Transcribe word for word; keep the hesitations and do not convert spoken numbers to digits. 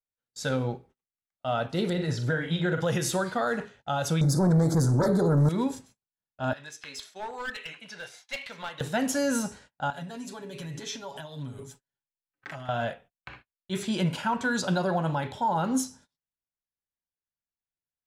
So uh, David is very eager to play his sword card. Uh, so he's going to make his regular move. Uh, in this case, forward and into the thick of my defenses. Uh, and then he's going to make an additional L move. Uh, if he encounters another one of my pawns,